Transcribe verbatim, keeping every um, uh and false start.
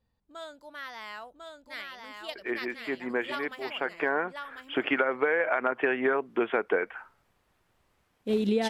มึงกูมาแล้วมึงกูมาแล้ว Et j'essayais d'imaginer pour chacun ce qu'il avait à l'intérieur de sa tête. Et il y a